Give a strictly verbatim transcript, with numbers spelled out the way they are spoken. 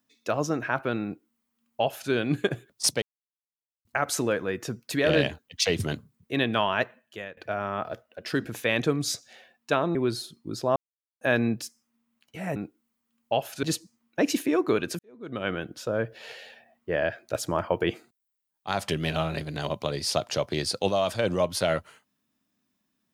doesn't happen often. Speak. Absolutely. To to be able yeah, to achievement in a night get uh, a, a troop of phantoms done. It was was last, and yeah, and often just makes you feel good. It's a feel good moment. So yeah, that's my hobby. I have to admit, I don't even know what bloody slap chop is. Although I've heard Rob say